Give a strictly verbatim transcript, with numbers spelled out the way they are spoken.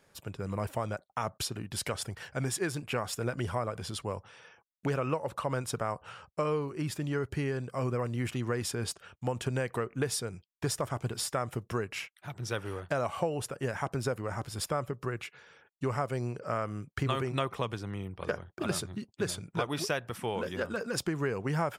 to them, and I find that absolutely disgusting. And this isn't just, and let me highlight this as well, we had a lot of comments about, oh, Eastern European, oh, they're unusually racist, Montenegro. Listen, this stuff happened at Stamford Bridge. Happens everywhere. At a whole, sta- yeah, it happens everywhere. It happens at Stamford Bridge. You're having um, people no, being... No club is immune, by the yeah, way. Listen, you, listen. You know, like we've said before. Let, you know. let, let's be real. We have